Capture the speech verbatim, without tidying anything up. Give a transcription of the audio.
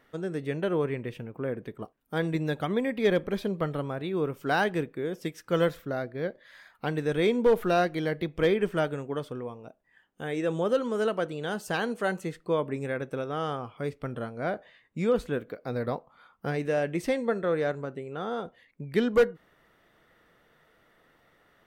வந்து இந்த ஜெண்டர் ஓரியன்டேஷனுக்குள்ளே எடுத்துக்கலாம். அண்ட் இந்த கம்யூனிட்டியை ரெப்ரசென்ட் பண்ணுற மாதிரி ஒரு ஃப்ளாக் இருக்குது, சிக்ஸ் கலர்ஸ் ஃப்ளாகு. அண்ட் இது ரெயின்போ ஃப்ளாக் இல்லாட்டி ப்ரைடு ஃப்ளாக்னு கூட சொல்லுவாங்க. இதை முதல் முதல்ல பார்த்தீங்கன்னா சான் ஃப்ரான்சிஸ்கோ அப்படிங்கிற இடத்துல தான் ஹைஸ் பண்ணுறாங்க. யூஎஸில் இருக்குது அந்த இடம். இதை டிசைன் பண்ணுறவர் யாருன்னு பார்த்தீங்கன்னா கில்பர்ட்